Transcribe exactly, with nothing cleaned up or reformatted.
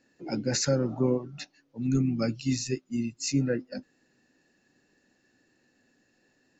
Agasaro Gold umwe mu bagize iri tsinda